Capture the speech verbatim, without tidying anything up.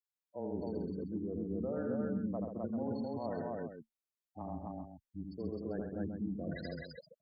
always that you will learn, but for the most part, uh, you sort of like like you